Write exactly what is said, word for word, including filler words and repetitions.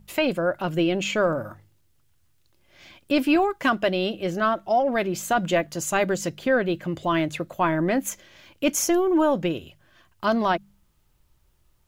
favor of the insurer. If your company is not already subject to cybersecurity compliance requirements, it soon will be. Unlike